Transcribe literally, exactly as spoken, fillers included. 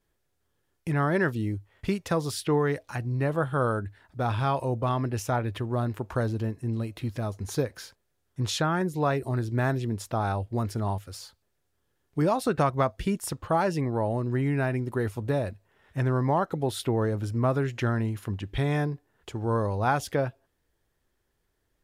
In our interview, Pete tells a story I'd never heard about how Obama decided to run for president in late two thousand six, and shines light on his management style once in office. We also talk about Pete's surprising role in reuniting the Grateful Dead, and the remarkable story of his mother's journey from Japan to rural Alaska.